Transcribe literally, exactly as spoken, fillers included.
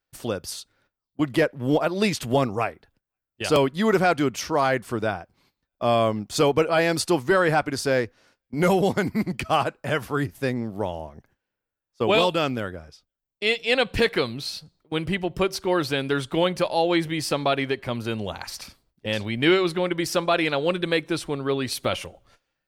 flips would get one, at least one right. Yeah. So you would have had to have tried for that. Um, so, but I am still very happy to say no one got everything wrong. So well, well done there, guys. In, in a pick'ems, when people put scores in, there's going to always be somebody that comes in last. And we knew it was going to be somebody, and I wanted to make this one really special.